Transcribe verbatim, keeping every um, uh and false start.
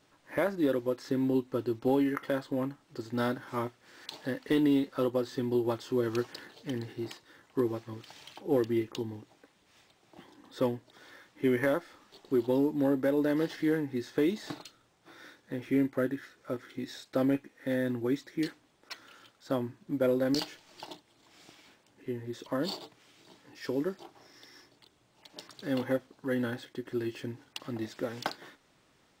has the arrow bar symbol, but the Boyer class one does not have uh, any arrow bar symbol whatsoever in his robot mode or vehicle mode. So here we have with more battle damage here in his face, and here in part of his stomach and waist here, some battle damage here in his arm and shoulder, and we have very nice articulation on this guy.